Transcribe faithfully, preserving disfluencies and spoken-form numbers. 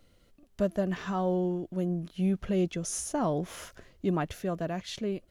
but then how when you play it yourself, you might feel that actually